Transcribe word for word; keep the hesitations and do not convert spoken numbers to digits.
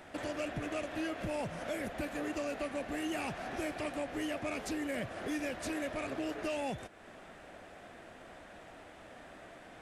Todo el primer tiempo, este que vino de Tocopilla, de Tocopilla para Chile y de Chile para el mundo.